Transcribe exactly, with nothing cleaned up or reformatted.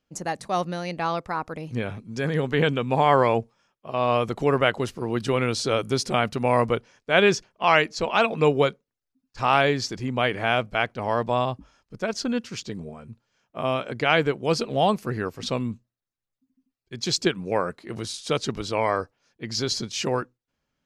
into that twelve million dollars property. Yeah, Denny will be in tomorrow. Uh, the quarterback whisperer will be joining us uh, this time tomorrow. But that is – all right, so I don't know what ties that he might have back to Harbaugh, but that's an interesting one. Uh, a guy that wasn't long for here for some – it just didn't work. It was such a bizarre existence, short